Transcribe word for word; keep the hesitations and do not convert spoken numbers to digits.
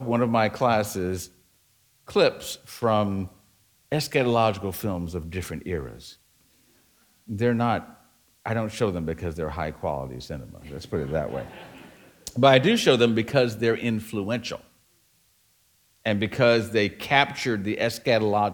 one of my classes clips from eschatological films of different eras. They're not, I don't show them because they're high quality cinema, let's put it that way. But I do show them because they're influential and because they captured the eschatological